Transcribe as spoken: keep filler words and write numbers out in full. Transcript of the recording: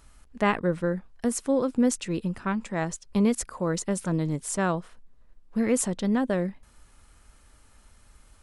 That river, as full of mystery and contrast in its course as London itself, where is such another?